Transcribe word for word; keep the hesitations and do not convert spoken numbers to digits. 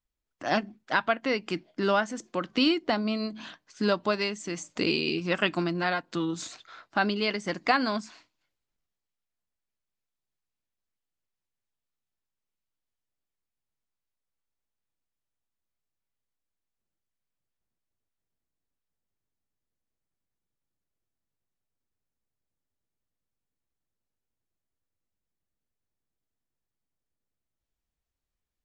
a- aparte de que lo haces por ti, también lo puedes, este, recomendar a tus familiares cercanos.